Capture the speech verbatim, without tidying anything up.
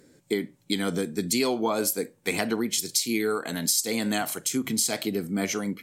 It, you know, the, the deal was that they had to reach the tier and then stay in that for two consecutive measuring